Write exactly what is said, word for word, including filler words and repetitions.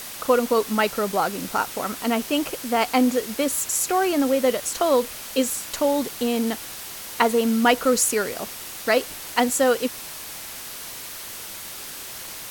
quote-unquote microblogging platform. And I think that, and this story in the way that it's told is told in as a micro serial, right? And so if